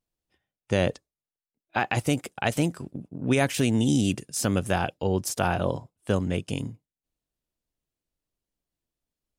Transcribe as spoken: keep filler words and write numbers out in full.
that I, I think I think we actually need some of that old style filmmaking.